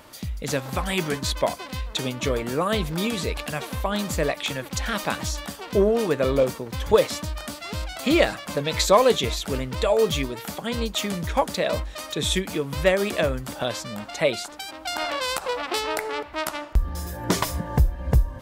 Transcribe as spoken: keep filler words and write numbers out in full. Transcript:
is a vibrant spot to enjoy live music and a fine selection of tapas, all with a local twist. Here, the mixologist will indulge you with finely tuned cocktail to suit your very own personal taste.